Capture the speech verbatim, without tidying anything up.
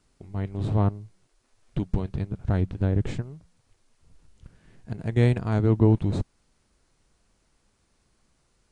minus one to point in the right direction. And again I will go to